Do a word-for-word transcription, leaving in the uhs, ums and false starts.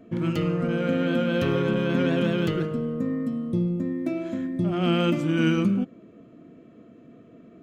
red as if